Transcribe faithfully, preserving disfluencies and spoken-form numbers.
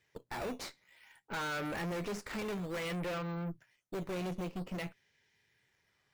out. Um, and they're just kind of random, your brain is making connections